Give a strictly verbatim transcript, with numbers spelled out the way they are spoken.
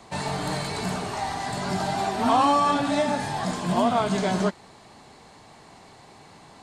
Oh, yes. Hold on, you guys.